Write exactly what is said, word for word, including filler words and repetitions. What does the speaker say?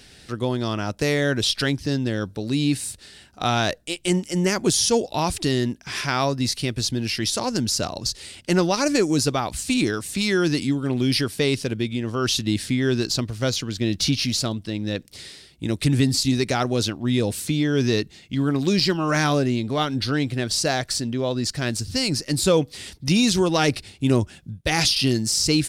are going on out there to strengthen their belief. Uh, and, and that was so often how these campus ministries saw themselves. And a lot of it was about fear, fear that you were going to lose your faith at a big university, fear that some professor was going to teach you something that, you know, convinced you that God wasn't real, fear that you were going to lose your morality and go out and drink and have sex and do all these kinds of things. And so these were like, you know, bastions, safe